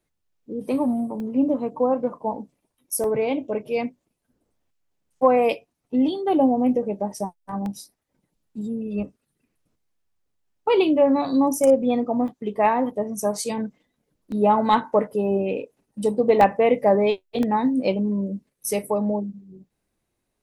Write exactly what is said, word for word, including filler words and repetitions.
y tengo un- lindos recuerdos con, sobre él porque fue lindo los momentos que pasamos y fue lindo, no, no sé bien cómo explicar esta sensación y aún más porque yo tuve la perca de él, ¿no? Él mm, se fue muy,